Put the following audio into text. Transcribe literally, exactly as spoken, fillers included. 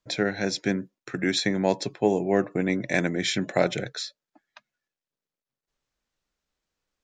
Hunter has been producing multiple award-winning animation projects.